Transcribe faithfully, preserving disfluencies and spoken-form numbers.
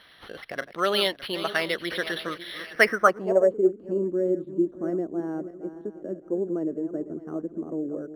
It's got a brilliant team behind it, researchers from places like the University of Cambridge, the Climate Lab. It's just a goldmine of insights on how this model works.